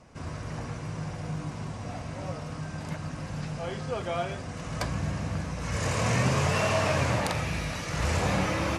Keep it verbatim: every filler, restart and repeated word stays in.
Oh, you still got it.